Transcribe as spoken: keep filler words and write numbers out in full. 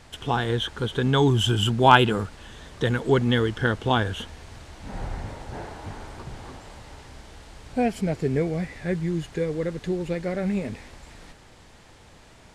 pliers because the nose is wider than an ordinary pair of pliers. That's nothing new. I, I've used uh, whatever tools I got on hand.